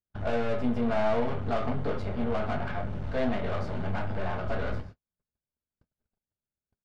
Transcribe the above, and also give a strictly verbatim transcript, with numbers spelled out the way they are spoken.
เออจริงๆแล้วเราต้องตรวจเช็คให้รู้ก่อนนะครับก็ยังไงเดี๋ยวเราส่งให้บ้านไปแล้วแล้วก็เดี๋ยว